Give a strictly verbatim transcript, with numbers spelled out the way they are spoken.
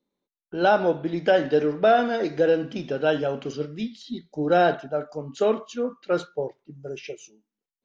La mobilità interurbana è garantita dagli autoservizi curati dal Consorzio Trasporti Brescia Sud.